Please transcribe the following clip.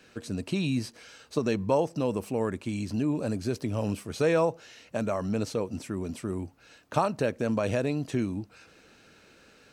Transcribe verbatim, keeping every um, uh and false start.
in the Keys, so they both know the Florida Keys, new and existing homes for sale, and are Minnesotan through and through. Contact them by heading to